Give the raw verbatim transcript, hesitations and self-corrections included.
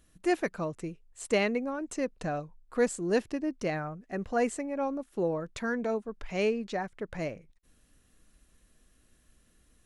Difficulty. Standing on tiptoe, Chris lifted it down and, placing it on the floor, turned over page after page.